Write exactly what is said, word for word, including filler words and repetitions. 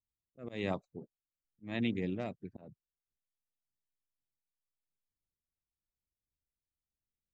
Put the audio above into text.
अरे भाई आपको, मैं नहीं खेल रहा आपके साथ।